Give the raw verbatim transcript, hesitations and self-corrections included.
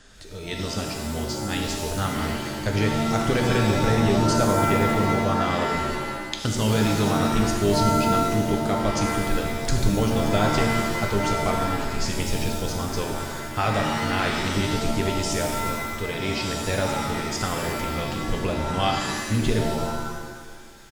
Jednoznačnú moc, najneskôr na maj. Takže ak to referendum prejde, ústava bude reformovaná, znovelizovaná tým spôsobom, že nám túto kapacitu, teda túto možnosť dáte, a to už sa v parlamente tých sedemdesiatšesť poslancov hádam nájsť, nebude to tých deväťdesiat, ktoré riešime teraz, a to je stále tým veľkým problémom. No a hnutie Republika